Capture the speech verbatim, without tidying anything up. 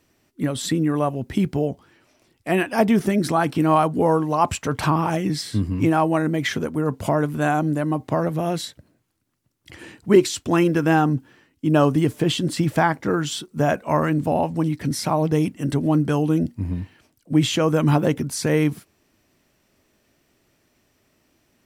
you know, senior level people. And I do things like, you know, I wore lobster ties. Mm-hmm. You know, I wanted to make sure that we were part of them, them a part of us. We explained to them, you know, the efficiency factors that are involved when you consolidate into one building. Mm-hmm. We show them how they could save